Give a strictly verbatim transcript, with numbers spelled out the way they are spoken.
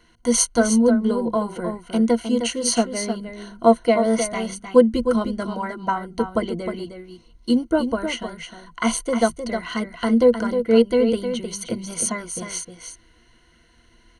the storm would blow over, and the future sovereign of Gerolstein would become the more bound to Polidori, in proportion as the Doctor had undergone greater dangers in his service.